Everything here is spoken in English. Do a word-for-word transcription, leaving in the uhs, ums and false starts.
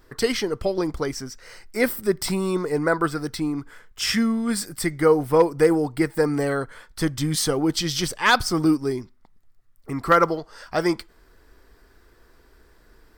rotation of polling places. If the team and members of the team choose to go vote, they will get them there to do so, which is just absolutely incredible. I think